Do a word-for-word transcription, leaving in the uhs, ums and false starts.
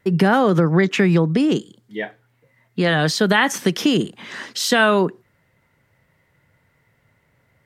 go, the richer you'll be. Yeah. You know, so that's the key. So